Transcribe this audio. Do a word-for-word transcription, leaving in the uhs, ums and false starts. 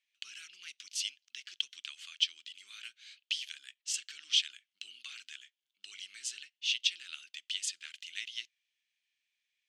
Părea numai puțin decât o puteau face odinioară pivele, săcălușele, bombardele, bolimezele și celelalte piese de artilerie